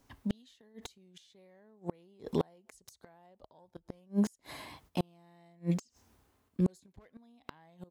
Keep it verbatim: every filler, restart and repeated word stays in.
Be sure to share, rate, like, subscribe, all the things. And most importantly, I hope